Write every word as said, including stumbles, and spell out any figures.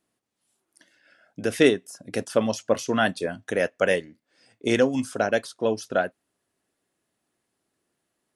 De fet, aquest famós personatge, creat per ell, era un frare exclaustrat.